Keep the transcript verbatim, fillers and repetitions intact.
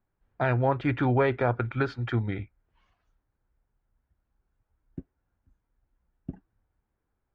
I want you to wake up and listen to me.